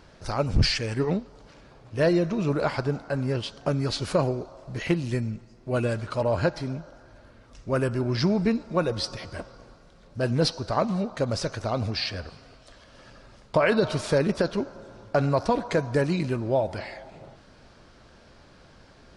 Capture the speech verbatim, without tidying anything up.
عنه الشارع لا يجوز لأحد أن يصفه بحل ولا بكراهة ولا بوجوب ولا باستحباب، بل نسكت عنه كما سكت عنه الشارع. قاعدة الثالثة أن ترك الدليل الواضح